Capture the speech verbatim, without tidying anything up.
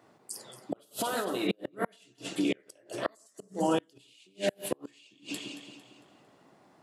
But finally, the merchant appeared and asked the boy to share from sheep.